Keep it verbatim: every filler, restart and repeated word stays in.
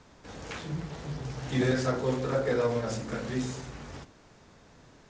Y de esa contra queda una cicatriz.